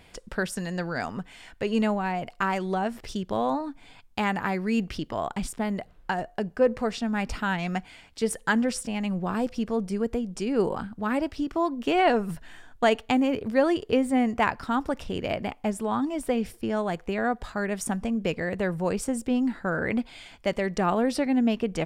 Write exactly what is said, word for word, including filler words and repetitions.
person in the room. But you know what? I love people and I read people. I spend a, a good portion of my time just understanding why people do what they do. Why do people give? Like, and it really isn't that complicated. As long as they feel like they're a part of something bigger, their voice is being heard, that their dollars are going to make a difference,